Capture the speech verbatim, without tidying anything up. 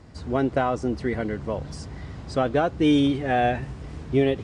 one thousand three hundred volts. So I've got the uh, unit